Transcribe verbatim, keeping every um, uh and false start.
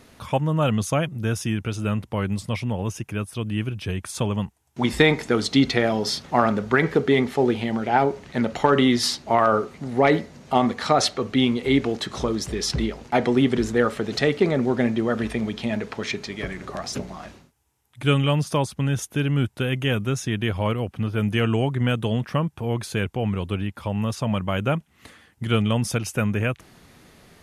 kan nærme seg, det sier president Bidens nasjonale sikkerhetsrådgiver Jake Sullivan. We think those details are on the brink of being fully hammered out, and the parties are right on the cusp of being able to close this deal. I believe it is there for the taking, and we're going to do everything we can to push it to get it across the line. Grønlands statsminister Mute Egede sier de har åpnet en dialog med Donald Trump og ser på områder de kan samarbeide. Grønlands selvstendighet